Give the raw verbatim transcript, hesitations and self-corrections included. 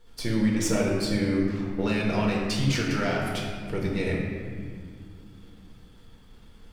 Two, we decided to land on a teacher draft for the game.